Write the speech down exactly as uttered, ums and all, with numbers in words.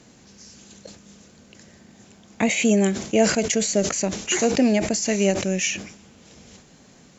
афина я хочу секса что ты мне посоветуешь